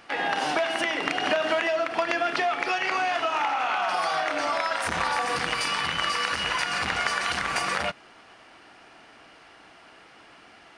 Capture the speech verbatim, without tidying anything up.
Merci d'applaudir le premier vainqueur, Connie Webb.